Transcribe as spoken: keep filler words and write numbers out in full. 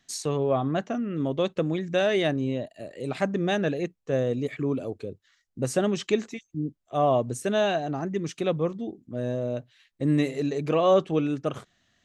بُص، هو عامةً موضوع التمويل ده يعني آآ إلى حدٍ ما أنا لقيت ليه حلول أو كده، بس أنا مشكلتي إن آه، بس أنا أنا عندي مشكلة برضه آآ إن الإجراءات والترخ